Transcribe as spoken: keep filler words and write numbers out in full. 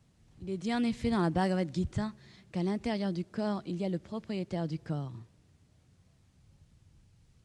Il est dit en effet dans la Bhagavad Gita qu'à l'intérieur du corps, il y a le propriétaire du corps.